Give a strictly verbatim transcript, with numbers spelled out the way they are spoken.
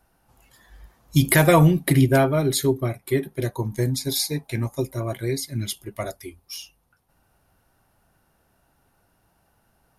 I cada un cridava el seu barquer per a convèncer-se que no faltava res en els preparatius.